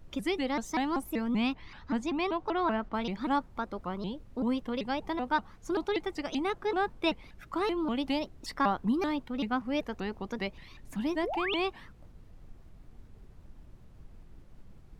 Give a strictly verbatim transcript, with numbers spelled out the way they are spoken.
気づいてらっしゃいますよね。初めの頃はやっぱり原っぱとかに多い鳥がいたのが、その鳥たちがいなくなって深い森でしか見ない鳥が増えたということで、それだけね